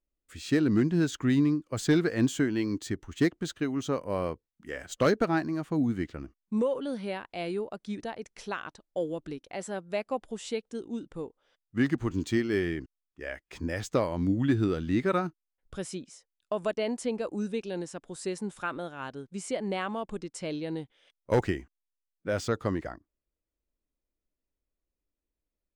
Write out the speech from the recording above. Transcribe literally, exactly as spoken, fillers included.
officielle myndighedsscreening og selve ansøgningen til projektbeskrivelser og ja, støjberegninger for udviklerne. Målet her er jo at give dig et klart overblik. Altså, hvad går projektet ud på? Hvilke potentielle ja, knaster og muligheder ligger der? Præcis. Og hvordan tænker udviklerne sig processen fremadrettet? Vi ser nærmere på detaljerne. Okay, lad os så komme i gang.